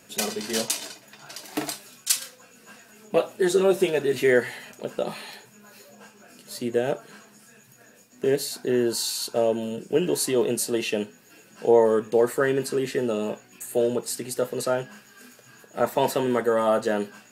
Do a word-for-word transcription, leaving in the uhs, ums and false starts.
It's not a big deal. But there's another thing I did here with the, see that? This is um, window seal insulation or door frame insulation, the foam with sticky stuff on the side. I found some in my garage and